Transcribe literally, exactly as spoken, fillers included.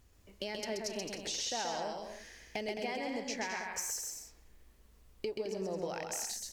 anti-tank shell, and again in the tracks, it was immobilized.